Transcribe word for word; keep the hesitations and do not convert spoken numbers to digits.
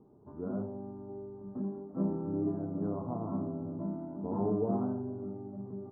Rest me in your heart for a while.